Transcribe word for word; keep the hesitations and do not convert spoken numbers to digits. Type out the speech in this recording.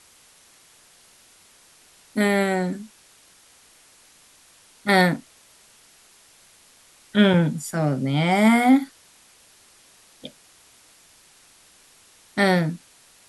うん、うん、うん、そうね。うん。